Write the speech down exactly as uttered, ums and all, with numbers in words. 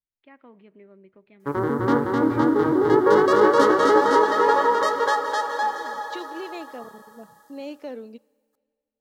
क्या कहोगी अपनी मम्मी को? क्या चुगली नहीं करूंगी, नहीं करूंगी।